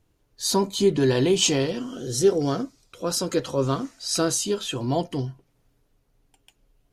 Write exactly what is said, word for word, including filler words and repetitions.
Sentier de la Léchère, zéro un, trois cent quatre-vingts Saint-Cyr-sur-Menthon